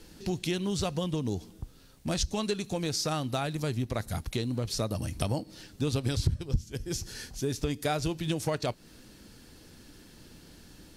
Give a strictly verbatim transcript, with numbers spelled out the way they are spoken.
porque nos abandonou. Mas quando ele começar a andar, ele vai vir para cá, porque aí não vai precisar da mãe, tá bom? Deus abençoe vocês. Vocês estão em casa, eu vou pedir um forte aplauso.